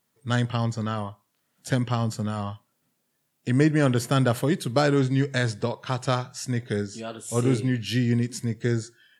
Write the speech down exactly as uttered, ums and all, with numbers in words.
nine pounds an hour, ten pounds an hour. It made me understand that for you to buy those new S. Carter sneakers or those new G-Unit sneakers,